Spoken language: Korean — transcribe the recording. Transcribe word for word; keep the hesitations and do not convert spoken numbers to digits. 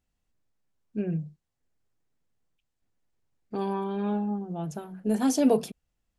음. 아, 맞아. 근데 사실 뭐